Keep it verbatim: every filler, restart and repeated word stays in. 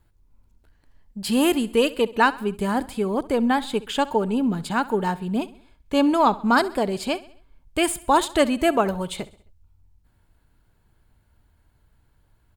જે રીતે કેટલાક વિદ્યાર્થીઓ તેમના શિક્ષકોની મજાક ઉડાવીને તેમનું અપમાન કરે છે, તે સ્પષ્ટ રીતે બળવો છે.